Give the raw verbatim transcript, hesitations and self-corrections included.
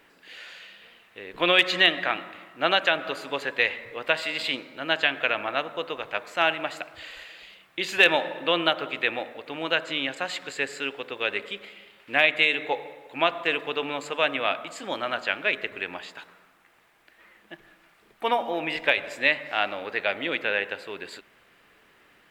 このいちねんかん、ななちゃんと過ごせて、私自身、ななちゃんから学ぶことがたくさんありました。いつでも、どんな時でも、お友達に優しく接することができ、泣いている子、困っている子どものそばにはいつもななちゃんがいてくれました。この短いですね、あのお手紙をいただいたそうです。